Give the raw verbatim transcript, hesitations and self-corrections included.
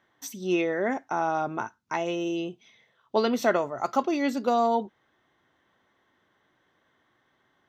This year, um, I, well, let me start over. A couple years ago,